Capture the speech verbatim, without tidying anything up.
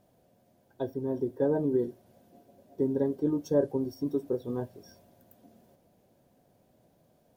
Al final de cada nivel, tendrán que luchar con distintos personajes.